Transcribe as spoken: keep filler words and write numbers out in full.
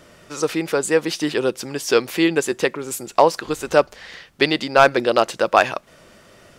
Es ist auf jeden Fall sehr wichtig oder zumindest zu empfehlen, dass ihr Tech Resistance ausgerüstet habt, wenn ihr die Ninebang-Granate dabei habt.